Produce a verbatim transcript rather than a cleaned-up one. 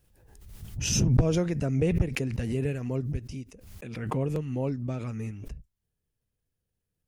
Suposo que també perquè el taller era molt petit, el recordo molt vagament.